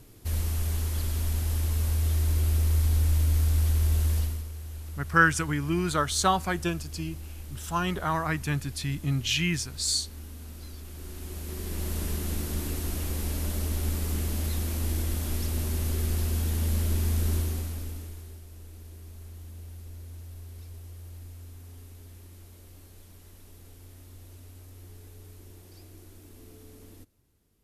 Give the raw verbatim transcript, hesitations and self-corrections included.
My prayer is that we lose our self-identity and find our identity in Jesus.